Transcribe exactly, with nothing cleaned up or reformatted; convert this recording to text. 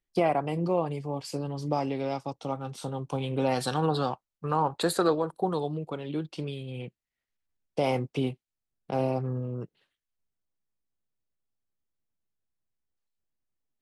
Chi era? Mengoni forse, se non sbaglio, che aveva fatto la canzone un po' in inglese, non lo so. No, c'è stato qualcuno comunque negli ultimi tempi. Ehm,